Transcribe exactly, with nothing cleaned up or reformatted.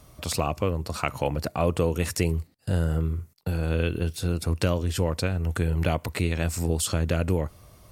te slapen. Want dan ga ik gewoon met de auto richting um, uh, het, het hotelresort. Hè, en dan kun je hem daar parkeren en vervolgens ga je daar door.